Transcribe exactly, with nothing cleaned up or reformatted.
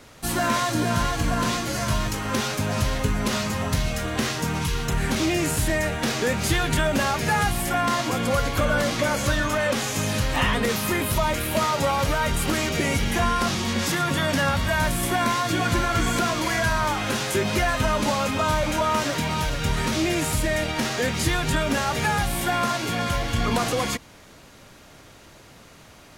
The children of the sun, what was the color and class of your race? And if we fight for our rights, we become children of the sun. Children of the sun we are, together one by one. Me say, the children of the sun. No matter what you